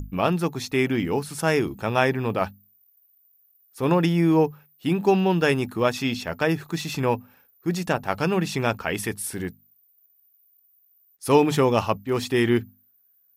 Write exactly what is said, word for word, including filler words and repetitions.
満足している様子さえ伺えるのだ。その理由を貧困問題に詳しい社会福祉士の藤田貴則氏が解説する。総務省が発表している